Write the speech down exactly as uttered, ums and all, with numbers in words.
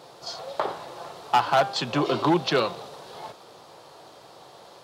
I had to do a good job.